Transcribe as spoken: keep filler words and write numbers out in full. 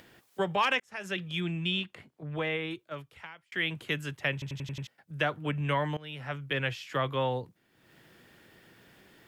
robotics has a unique way of capturing kids' attention that would normally have been a struggle.